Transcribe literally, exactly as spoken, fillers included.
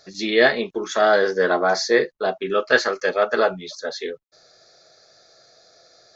Gira impulsada des de la base, la pilota és al terrat de l'administració.